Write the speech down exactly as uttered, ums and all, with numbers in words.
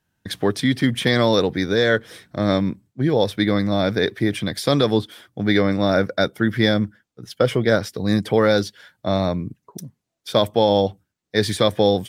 Sports YouTube channel. It'll be there. Um, we will also be going live at P H N X Sun Devils. We'll be going live at three p.m. with a special guest, Alina Torres. Um, cool. Softball, A S U softball